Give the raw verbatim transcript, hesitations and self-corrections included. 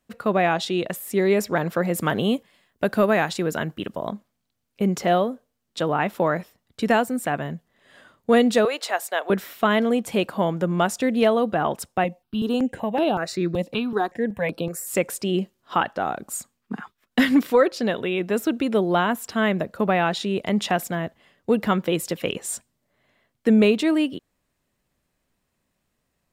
Kobayashi a serious run for his money, but Kobayashi was unbeatable. Until July fourth, two thousand seven, when Joey Chestnut would finally take home the mustard yellow belt by beating Kobayashi with a record-breaking sixty hot dogs. Wow. Unfortunately, this would be the last time that Kobayashi and Chestnut would come face to face. The Major League